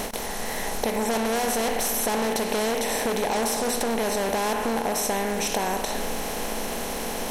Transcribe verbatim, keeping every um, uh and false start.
Der Gouverneur selbst sammelte Geld für die Ausrüstung der Soldaten aus seinem Staat.